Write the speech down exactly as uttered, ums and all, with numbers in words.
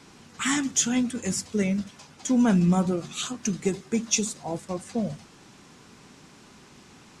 I am trying to explain to my mother how to get pictures off her phone.